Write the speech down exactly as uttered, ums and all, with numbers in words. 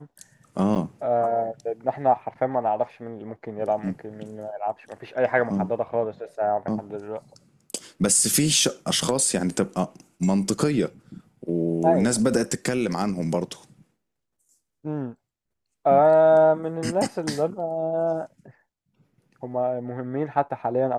اه. آه لان احنا حرفيا ما نعرفش مين اللي ممكن يلعب، م. ممكن مين اللي ما يلعبش، مفيش اي حاجه اه. محدده خالص لسه يعني اه. لحد دلوقتي. بس في ش- اشخاص يعني تبقى منطقية، والناس ايوه. بدأت تتكلم عنهم برضو. امم آه من الناس اللي انا هما مهمين حتى حاليا